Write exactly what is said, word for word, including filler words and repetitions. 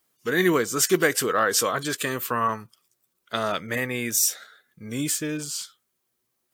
But anyways, let's get back to it. All right, so I just came from uh, Manny's niece's